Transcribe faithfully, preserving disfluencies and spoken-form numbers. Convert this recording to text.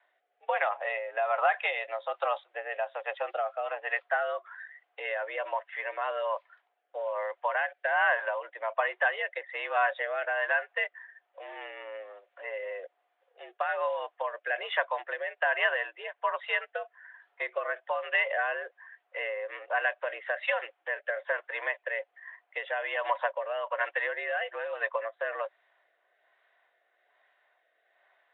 Bueno, eh, la verdad que nosotros desde la Asociación Trabajadores del Estado eh, habíamos firmado por, por acta la última paritaria que se iba a llevar adelante un, eh, un pago por planilla complementaria del diez por ciento que corresponde al eh, a la actualización del tercer trimestre que ya habíamos acordado con anterioridad y luego de conocer los